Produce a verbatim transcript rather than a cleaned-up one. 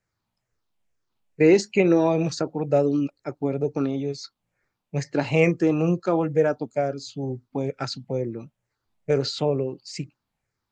¿Crees que no hemos acordado un acuerdo con ellos? Nuestra gente nunca volverá a tocar su pue- a su pueblo, pero solo si